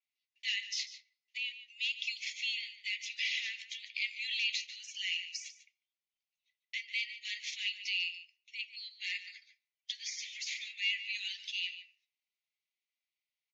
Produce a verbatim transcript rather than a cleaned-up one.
that they make you feel that you have to emulate those lives. And then one fine day, they go back to the source from where we all came.